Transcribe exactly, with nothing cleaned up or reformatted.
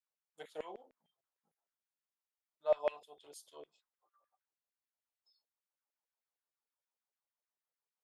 فيكتور هوغو. لا غلط، هو تولستوي.